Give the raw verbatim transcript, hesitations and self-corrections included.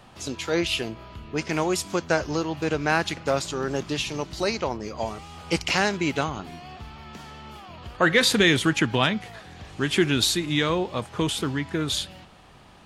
concentration, we can always put that little bit of magic dust or an additional plate on the arm. It can be done. Our guest today is Richard Blank. Richard is C E O of Costa Rica's